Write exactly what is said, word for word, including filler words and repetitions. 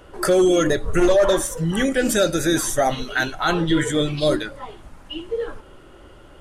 covered a plot of mutant synthesis from an unusual murder.